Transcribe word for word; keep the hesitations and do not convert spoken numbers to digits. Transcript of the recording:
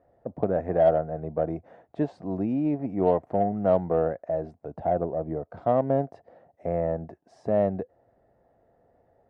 put a hit out on anybody, just leave your phone number as the title of your comment and send